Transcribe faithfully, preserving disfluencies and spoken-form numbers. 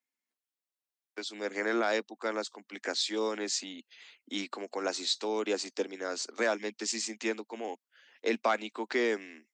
te sumergen en la época, en las complicaciones y, y como con las historias y terminas realmente sí sintiendo como el pánico que, mm,